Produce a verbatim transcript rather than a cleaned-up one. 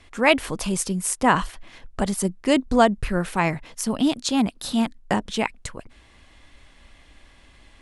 Dreadful tasting stuff, but it's a good blood purifier, so Aunt Janet can't object to it.